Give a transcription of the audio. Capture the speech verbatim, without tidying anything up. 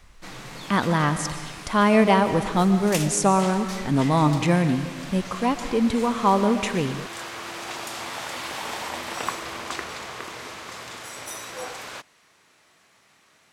At last, tired out with hunger and sorrow and the long journey, they crept into a hollow tree.